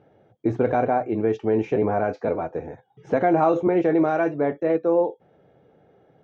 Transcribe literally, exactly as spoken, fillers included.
इस प्रकार का इन्वेस्टमेंट शनि महाराज करवाते हैं। सेकंड हाउस में शनि महाराज बैठते हैं तो